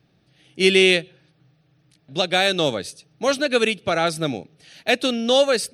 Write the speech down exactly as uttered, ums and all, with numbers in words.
или благая новость. Можно говорить по-разному. Эту новость